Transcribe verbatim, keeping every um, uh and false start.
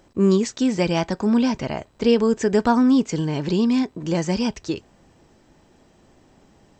Низкий заряд аккумулятора. Требуется дополнительное время для зарядки.